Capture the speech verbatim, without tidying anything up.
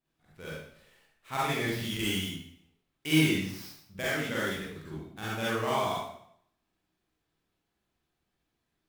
that having O C D is very, very difficult, and there are